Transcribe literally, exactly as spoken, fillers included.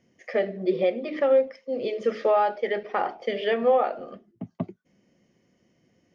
Könnten die Handyverrückten ihn zuvor telepathisch ermorden?